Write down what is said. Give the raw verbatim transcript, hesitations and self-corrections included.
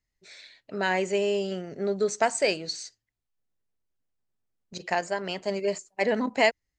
Mas em no dos passeios. De casamento, aniversário eu não pego